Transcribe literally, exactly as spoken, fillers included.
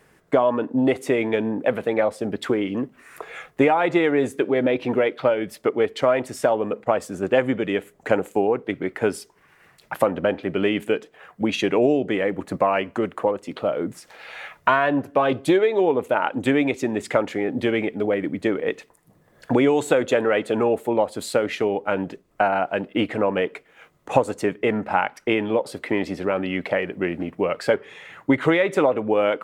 garment knitting and everything else in between. The idea is that we're making great clothes, but we're trying to sell them at prices that everybody can afford, because I fundamentally believe that we should all be able to buy good quality clothes. And by doing all of that and doing it in this country and doing it in the way that we do it, we also generate an awful lot of social and uh, and economic positive impact in lots of communities around the U K that really need work. So we create a lot of work.